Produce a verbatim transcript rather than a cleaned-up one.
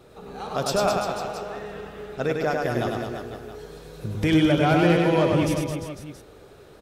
अच्छा, अरे क्या कहना, दिल लगाने को अभी